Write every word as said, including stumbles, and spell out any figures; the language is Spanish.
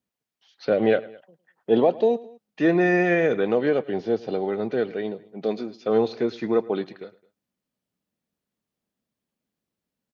O sea, mira, el vato tiene de novia a la princesa, la gobernante del reino. Entonces sabemos que es figura política.